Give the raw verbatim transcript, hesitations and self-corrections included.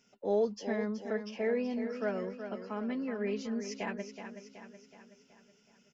Old term for carrion crow, a common Eurasian scavenger.